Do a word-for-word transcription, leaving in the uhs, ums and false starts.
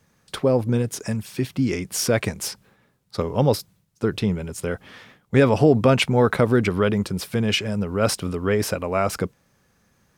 twelve minutes and fifty-eight seconds. So almost thirteen minutes there. We have a whole bunch more coverage of Reddington's finish and the rest of the race at Alaska.